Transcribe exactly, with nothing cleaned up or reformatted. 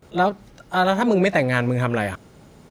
แล้วอ่ะแล้วถ้ามึงไม่แต่งงานมึงทำอะไรอ่ะ